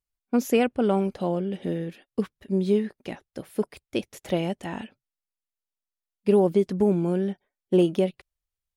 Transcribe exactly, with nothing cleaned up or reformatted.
Hon ser på långt håll hur uppmjukat och fuktigt träet är. Gråvit bomull ligger